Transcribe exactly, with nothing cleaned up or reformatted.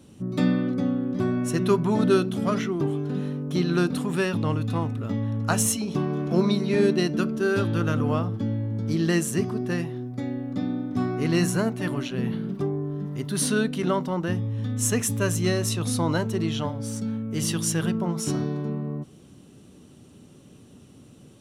C'est au bout de trois jours qu'ils le trouvèrent dans le temple, assis au milieu des docteurs de la loi. Il les écoutait et les interrogeait, et tous ceux qui l'entendaient s'extasiaient sur son intelligence et sur ses réponses.